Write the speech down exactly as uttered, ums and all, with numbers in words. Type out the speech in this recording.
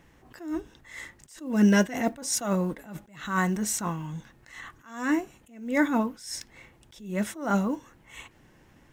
Welcome to another episode of Behind the Song. I am your host, Kia Flo,